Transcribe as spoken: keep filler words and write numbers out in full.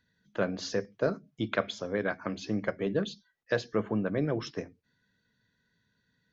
Transsepte i capçalera amb cinc capelles, és profundament auster.